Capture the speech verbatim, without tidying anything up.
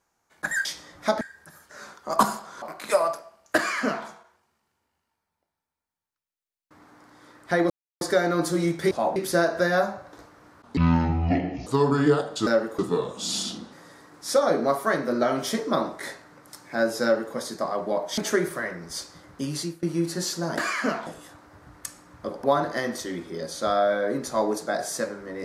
Happy. Oh, God. Hey, what's going on to you peeps out there? The reactor with us. So, my friend, the Lone Chipmunk, has uh, requested that I watch Tree Friends, Easy for You to Slay. I've got one and two here, so in total it's about seven minutes.